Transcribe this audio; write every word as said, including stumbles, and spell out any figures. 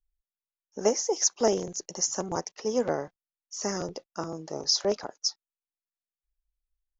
This explains the somewhat clearer sound on those records.